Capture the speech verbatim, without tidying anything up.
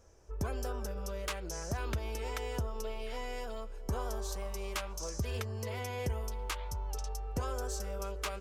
Cuando me muera nada me llevo, me llevo. Todos se viran por dinero, todos se van cuando